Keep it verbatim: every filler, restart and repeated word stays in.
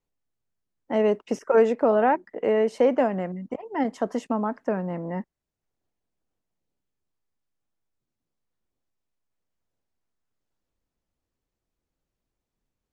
Evet, psikolojik olarak e, şey de önemli değil mi? Çatışmamak da önemli.